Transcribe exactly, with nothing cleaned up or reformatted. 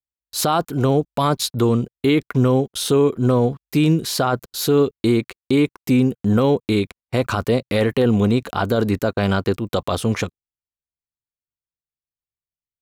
सात णव पांच दोन एक णव स णव तीन सात स एक एक तीन णव एक हें खातें एअरटेल मनीक आदार दिता काय ना तें तूं तपासूंक शकता?